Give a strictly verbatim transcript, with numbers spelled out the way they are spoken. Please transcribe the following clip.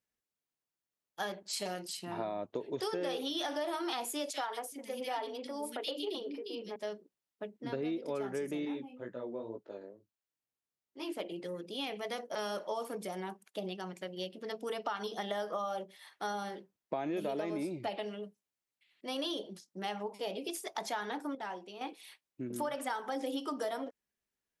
अच्छा, अच्छा। हाँ, तो तो उससे दही अगर हम ऐसे अचानक से दही डालेंगे तो वो फटेगी नहीं? क्योंकि मतलब फटना का दही भी तो चांसेस है ऑलरेडी ना दही में? फटा हुआ होता है। नहीं फटी तो होती है मतलब अ, और फट जाना कहने का मतलब ये है कि मतलब पूरे पानी अलग और अ, पानी तो दही डाला का ही वो स नहीं। पैटर्न अलग नहीं, नहीं मैं वो कह रही हूँ कि जैसे अचानक हम डालते हैं हुँ, फॉर हुँ। एग्ज़ाम्पल दही को गरम